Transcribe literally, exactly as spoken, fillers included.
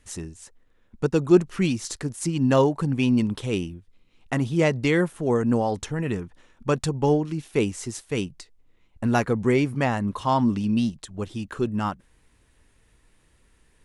But the good priest could see no convenient cave, and he had therefore no alternative but to boldly face his fate, and like a brave man calmly meet what he could not